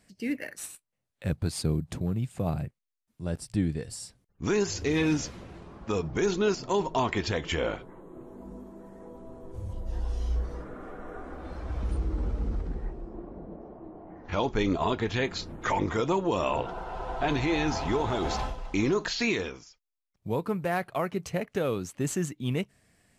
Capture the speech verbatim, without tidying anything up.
to do this. Episode twenty-five. Let's do this. This is The Business of Architecture. Helping architects conquer the world. And here's your host, Enoch Sears. Welcome back, Architectos. This is Enoch.